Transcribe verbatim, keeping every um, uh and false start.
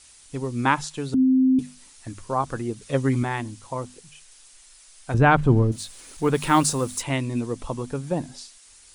They were masters of and property of every man in Carthage, as afterwards were the Council of Ten in the Republic of Venice.